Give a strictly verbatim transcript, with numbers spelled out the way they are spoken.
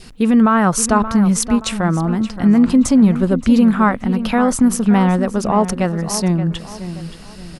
Even Miles stopped in his speech for a moment, and then continued with a beating heart and a carelessness of manner that was altogether assumed.